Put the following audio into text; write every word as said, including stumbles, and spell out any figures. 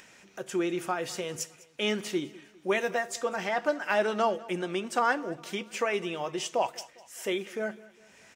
to eighty-five cents entry. Whether that's going to happen, I don't know. In the meantime, we'll keep trading all the stocks. Safer